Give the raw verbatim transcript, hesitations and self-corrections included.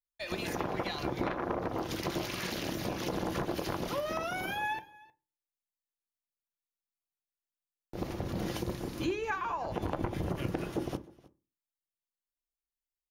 We, we got it. We got it. Yeehaw!